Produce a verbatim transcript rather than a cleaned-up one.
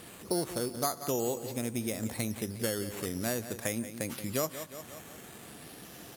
Also, that door is going to be getting painted very soon. There's the paint. Thank you, Josh.